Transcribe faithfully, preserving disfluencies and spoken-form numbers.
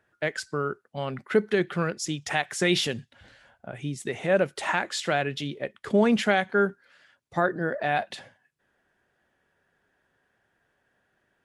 expert on cryptocurrency taxation. Uh, he's the head of tax strategy at CoinTracker, partner at